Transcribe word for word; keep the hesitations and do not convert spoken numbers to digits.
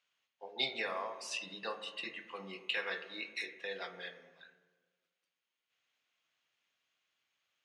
On ignore si l'identité du premier cavalier était la même.